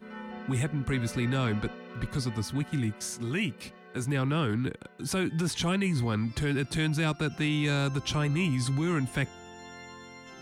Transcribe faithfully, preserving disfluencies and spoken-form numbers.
we hadn't previously known, but because of this WikiLeaks leak is now known. So this Chinese one, turn, it turns out that the uh, the Chinese were in fact